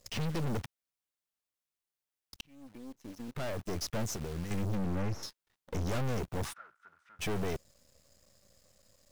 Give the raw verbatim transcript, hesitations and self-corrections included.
Kingdom of the King beats his empire at the expense of the remaining human race. A young ape will fight for the future of apes.